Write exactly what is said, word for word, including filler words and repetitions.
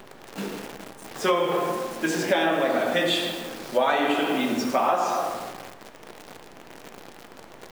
So this is kind of like my pitch, why you should be in this class.